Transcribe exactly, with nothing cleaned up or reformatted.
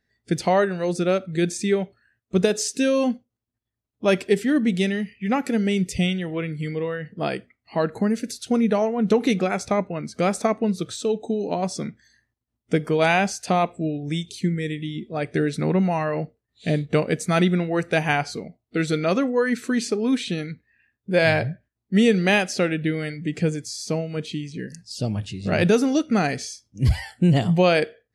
If it's hard and rolls it up, good steel. But that's still, like, if you're a beginner, you're not going to maintain your wooden humidor, like, hardcore. And if it's a twenty dollars one, don't get glass top ones. Glass top ones look so cool, awesome. The glass top will leak humidity like there is no tomorrow. And don't. It's not even worth the hassle. There's another worry-free solution that mm-hmm. me and Matt started doing because it's so much easier. So much easier. Right? It doesn't look nice. No. But